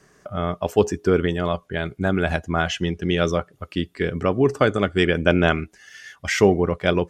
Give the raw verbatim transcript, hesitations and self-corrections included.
a foci törvény alapján nem lehet más, mint mi azok, akik bravúrt hajtanak végre, de nem a sógorok ellop,